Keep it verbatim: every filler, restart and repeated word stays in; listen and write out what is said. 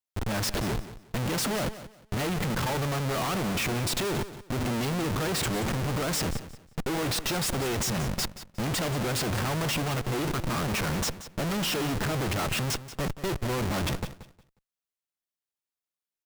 Task two. And guess what? Now you can call them under auto insurance too, with the Name Your Price tool from Progressive. It works just the way it sounds. You tell Progressive how much you want to pay for car insurance, and they'll show you coverage options that fit your budget.